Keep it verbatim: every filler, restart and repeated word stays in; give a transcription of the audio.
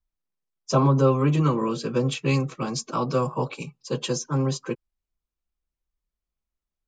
Some of the original rules eventually influenced outdoor hockey, such as unrestricted.